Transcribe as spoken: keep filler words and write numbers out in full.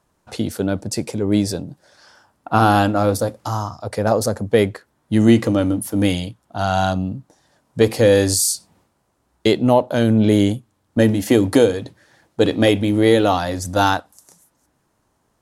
happy for no particular reason. And I was like, ah, okay, that was like a big eureka moment for me, um, because it not only made me feel good, but it made me realize that